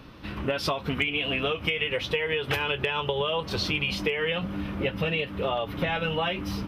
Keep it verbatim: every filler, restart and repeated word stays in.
That's all conveniently located. Our stereo is mounted down below. It's a C D stereo. You have plenty of, of cabin lights.